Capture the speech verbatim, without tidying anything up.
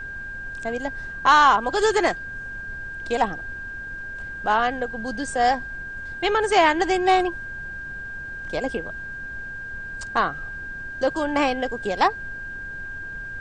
ඇවිල්ලා ආ මොකද උදන කියලා අහනවා. බාන්නකෝ බුදු සර් මේ මනුස්සයා යන්න දෙන්නේ නැහනේ කියලා කිව්වා. ආ ලොකු උන්න හැන්නකෝ කියලා